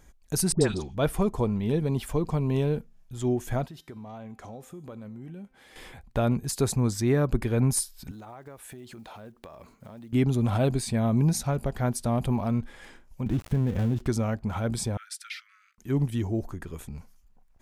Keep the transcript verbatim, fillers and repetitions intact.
Es ist ja so, bei Vollkornmehl, wenn ich Vollkornmehl so fertig gemahlen kaufe bei einer Mühle, dann ist das nur sehr begrenzt lagerfähig und haltbar. Ja, die geben so ein halbes Jahr Mindesthaltbarkeitsdatum an und ich finde ehrlich gesagt, ein halbes Jahr ist das schon irgendwie hochgegriffen.